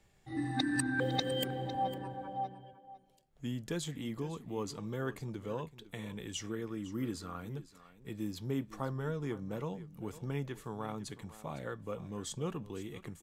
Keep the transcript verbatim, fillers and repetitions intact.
The Desert Eagle was American developed and Israeli redesigned. It is made primarily of metal with many different rounds it can fire, but most notably it can